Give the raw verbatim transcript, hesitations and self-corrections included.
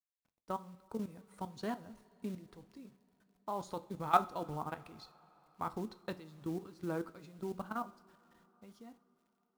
dan kom je vanzelf in die top tien. Als dat überhaupt al belangrijk is. Maar goed, het is een doel, het is leuk als je een doel behaalt. Weet je?